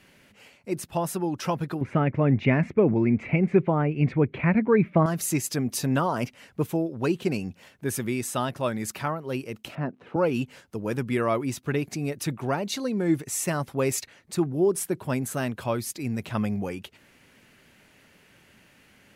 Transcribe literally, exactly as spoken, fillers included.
It's possible Tropical Cyclone Jasper will intensify into a Category five system tonight before weakening. The severe cyclone is currently at Cat three. The Weather Bureau is predicting it to gradually move southwest towards the Queensland coast in the coming week.